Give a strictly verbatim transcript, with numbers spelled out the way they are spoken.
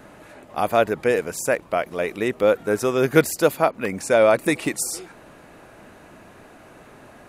I've had a bit of a setback lately, but there's other good stuff happening, so I think it's